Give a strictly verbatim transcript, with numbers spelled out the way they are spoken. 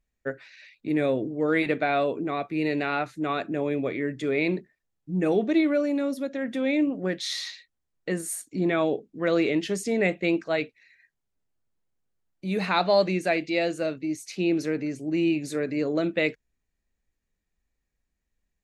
you know, worried about not being enough, not knowing what you're doing. Nobody really knows what they're doing, which is, you know, really interesting. I think like you have all these ideas of these teams or these leagues or the Olympics